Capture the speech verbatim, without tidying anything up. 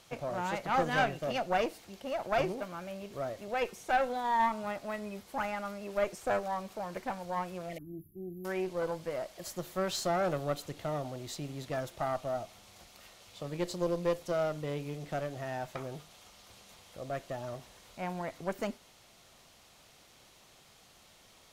parts. Right. Oh no, you can't waste. You can't waste mm-hmm. them. I mean, you, right. you wait so long when, when you plant them. You wait so long for them to come along. You want to use every little bit. It's the first sign of what's to come when you see these guys pop up. So if it gets a little bit uh, big, you can cut it in half and then go back down. And we're we're thinking.